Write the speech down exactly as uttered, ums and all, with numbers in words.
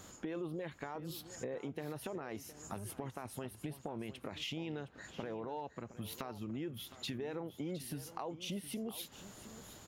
pelos mercados é, internacionais. As exportações, principalmente para a China, para a Europa, para os Estados Unidos, tiveram índices altíssimos